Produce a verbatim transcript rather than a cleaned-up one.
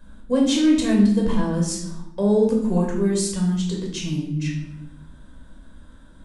When she returned to the palace, all the court were astonished at the change.